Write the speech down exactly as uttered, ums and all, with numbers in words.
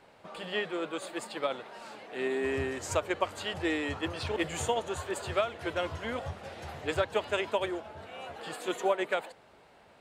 Pilier de, de ce festival. Et ça fait partie des, des missions et du sens de ce festival que d'inclure les acteurs territoriaux, que ce soit les cafetiers.